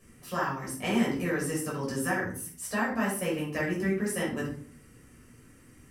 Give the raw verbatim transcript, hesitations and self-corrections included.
flowers, and irresistible desserts. Start by saving thirty-three percent with